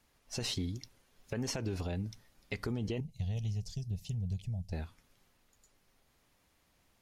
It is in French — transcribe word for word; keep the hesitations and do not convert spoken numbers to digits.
Sa fille, Vanessa Devraine, est comédienne et réalisatrice de films documentaires.